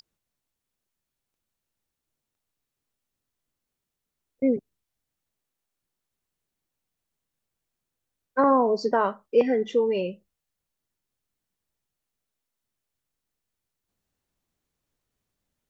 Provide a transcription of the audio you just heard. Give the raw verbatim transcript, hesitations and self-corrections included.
嗯，哦，我知道，也很出名。